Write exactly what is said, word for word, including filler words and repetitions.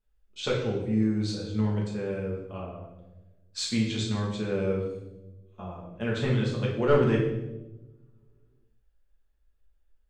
sexual views as normative, uh, speech is normative, um, entertainment is like whatever they